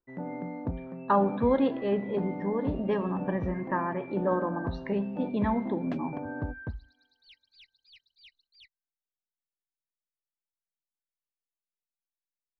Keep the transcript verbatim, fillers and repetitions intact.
Autori ed editori devono presentare i loro manoscritti in autunno.